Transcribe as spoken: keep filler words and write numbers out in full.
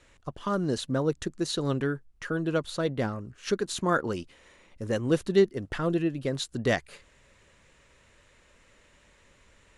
Upon this, Melek took the cylinder, turned it upside down, shook it smartly, and then lifted it and pounded it against the deck.